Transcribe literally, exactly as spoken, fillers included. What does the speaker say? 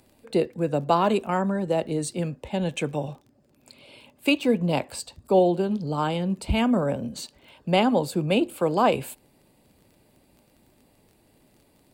it with a body armor that is impenetrable. Featured next, golden lion tamarins, mammals who mate for life